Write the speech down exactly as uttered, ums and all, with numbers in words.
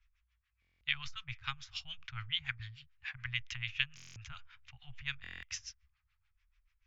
It also becomes home to a rehabilitation center for opium addicts.